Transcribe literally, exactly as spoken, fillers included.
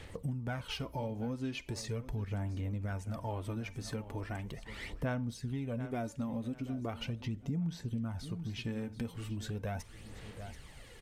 اون بخش آوازش بسیار پررنگه، یعنی وزن آزادش بسیار پررنگه. در موسیقی ایرانی وزن آزاد جز اون بخش جدی موسیقی محسوب میشه، به خصوص موسیقی دست.